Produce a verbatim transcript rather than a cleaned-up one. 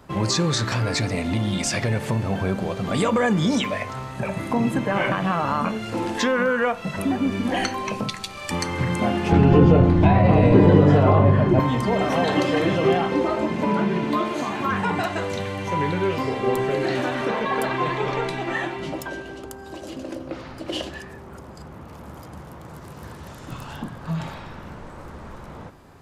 我就是看了这点利益才跟着风腾回国的嘛，要不然你以为？工资不要卡他了啊！吃吃吃！吃吃吃！哎，这个菜啊，你做的啊，我属于什么呀？证明了这个火锅生意。